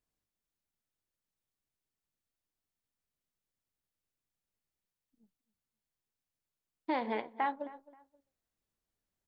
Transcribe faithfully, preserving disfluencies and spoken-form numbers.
হ্যাঁ হ্যাঁ, তাহলে